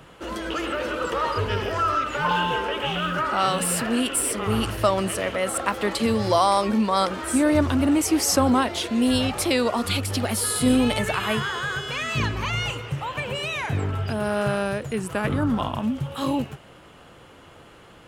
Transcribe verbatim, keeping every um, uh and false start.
Oh, sweet, sweet phone service after two long months. Miriam, I'm gonna miss you so much. Me too. I'll text you as soon as I... Uh, Miriam, hey! Over here! Uh, is that your mom? Oh,